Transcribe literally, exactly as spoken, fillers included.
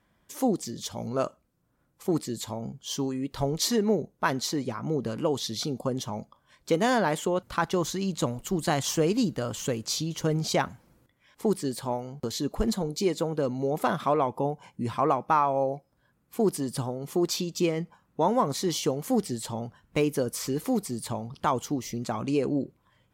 附子虫了。附子虫属于同翅目、半翅亚目的肉食性昆虫，简单的来说，它就是一种住在水里的水栖春象。附子虫可是昆虫界中的模范好老公与好老爸哦。附子虫夫妻间往往是雄附子虫背着雌附子虫到处寻找猎物，